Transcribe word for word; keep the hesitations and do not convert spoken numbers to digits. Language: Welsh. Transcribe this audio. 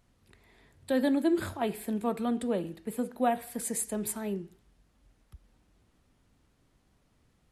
Doedden nhw ddim chwaith yn fodlon dweud beth oedd gwerth y system sain.